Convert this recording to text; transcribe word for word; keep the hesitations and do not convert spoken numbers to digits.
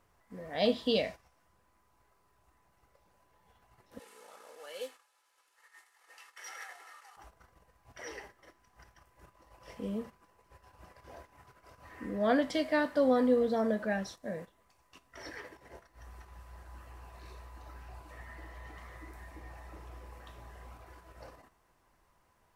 right here. See? You want to take out the one who was on the grass first.